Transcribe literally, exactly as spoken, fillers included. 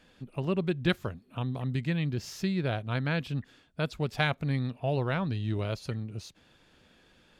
a little bit different. I'm, I'm beginning to see that. And I imagine that's what's happening all around the U S and